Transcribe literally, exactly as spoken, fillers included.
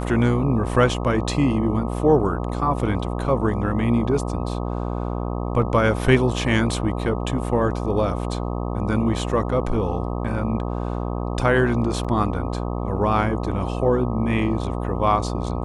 afternoon, refreshed by tea, we went forward, confident of covering the remaining distance. But by a fatal chance, we kept too far to the left, and then we struck uphill, and, tired and despondent, arrived in a horrid maze of crevasses and